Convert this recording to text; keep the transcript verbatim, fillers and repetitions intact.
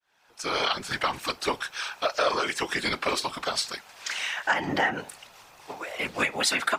Uh, Anthony Bamford took, uh, although he took it in a personal capacity. And um, it was with